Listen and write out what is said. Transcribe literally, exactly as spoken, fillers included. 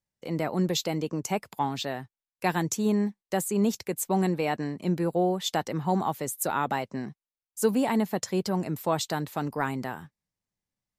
In der unbeständigen Tech-Branche. Garantien, dass Sie nicht gezwungen werden, im Büro statt im Homeoffice zu arbeiten. Sowie eine Vertretung im Vorstand von Grindr.